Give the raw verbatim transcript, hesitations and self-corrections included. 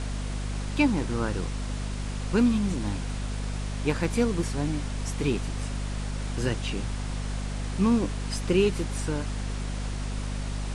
С кем я говорю? Вы меня не знаете. Я хотела бы с вами встретиться. Зачем? Ну, встретиться...